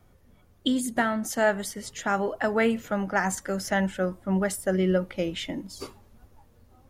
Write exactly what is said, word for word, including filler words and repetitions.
Eastbound services travel away from Glasgow Central from westerly locations.